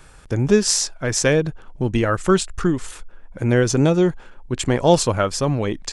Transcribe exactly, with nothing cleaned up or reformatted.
Then this, I said, will be our first proof, and there is another which may also have some weight.